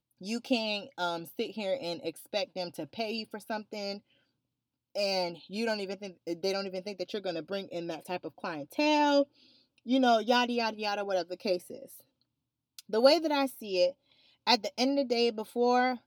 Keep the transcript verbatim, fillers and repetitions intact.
You can't um, sit here and expect them to pay you for something, and you don't even think, they don't even think that you're going to bring in that type of clientele, you know, yada, yada, yada, whatever the case is. The way that I see it, at the end of the day, before